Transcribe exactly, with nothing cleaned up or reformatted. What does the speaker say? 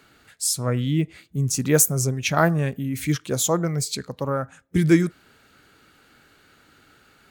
свои интересные замечания и фишки, особенности, которые придают